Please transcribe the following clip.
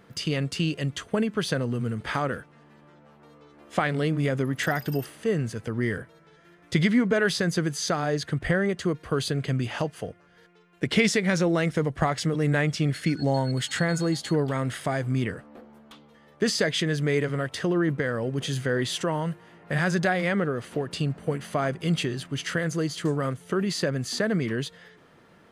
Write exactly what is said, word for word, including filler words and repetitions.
T N T, and twenty percent aluminum powder. Finally, we have the retractable fins at the rear. To give you a better sense of its size, comparing it to a person can be helpful. The casing has a length of approximately nineteen feet long, which translates to around five meters. This section is made of an artillery barrel, which is very strong, and has a diameter of fourteen point five inches, which translates to around thirty-seven centimeters.